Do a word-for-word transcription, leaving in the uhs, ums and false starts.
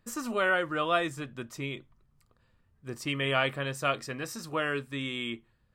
This is where I realized that the team, the team A I kind of sucks, and this is where the